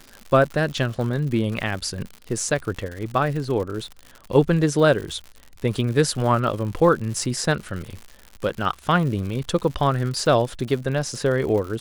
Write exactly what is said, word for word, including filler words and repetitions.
But that gentleman being absent, his secretary, by his orders, opened his letters, thinking this one of importance, he sent for me, but not finding me, took upon himself to give the necessary orders